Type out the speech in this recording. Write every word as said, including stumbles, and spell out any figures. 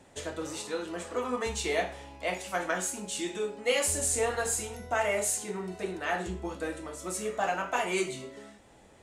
quatorze estrelas, mas provavelmente é, é a que faz mais sentido. Nessa cena, assim, parece que não tem nada de importante, mas se você reparar na parede,